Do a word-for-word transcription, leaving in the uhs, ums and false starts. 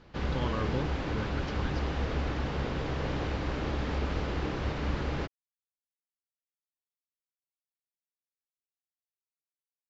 tolerable or recognizable.